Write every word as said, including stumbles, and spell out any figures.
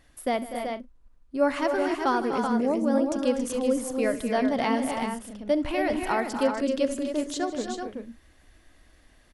said, said, Your heavenly Father is more willing to give his Holy Spirit to them that ask him than parents are to give good gifts to their children.